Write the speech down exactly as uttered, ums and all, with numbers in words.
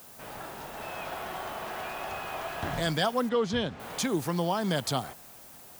And that one goes in. Two from the line that time.